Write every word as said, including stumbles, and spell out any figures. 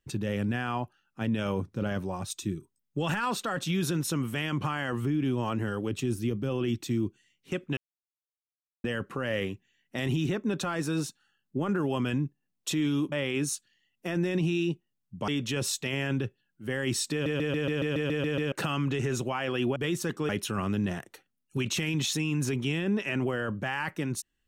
today, and now I know that I have lost two. Well, Hal starts using some vampire voodoo on her, which is the ability to hypnotize their prey. And he hypnotizes Wonder Woman to Maze, and then he they just stand very still, come to his wily way, basically bites her on the neck. We change scenes again, and we're back in